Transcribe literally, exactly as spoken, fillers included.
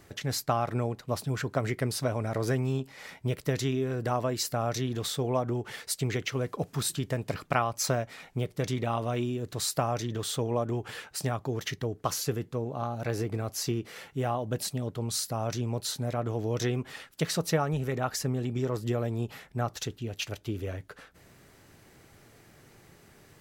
začne stárnout vlastně už okamžikem svého narození. Někteří dávají stáří do souladu s tím, že člověk opustí ten trh práce, někteří dávají to stáří do souladu s nějakou určitou pasivitou a rezignací. Já obecně o tom stáří moc nerad hovořím. V těch sociálních vědách se mi líbí rozdělení na třetí a čtvrtý věk.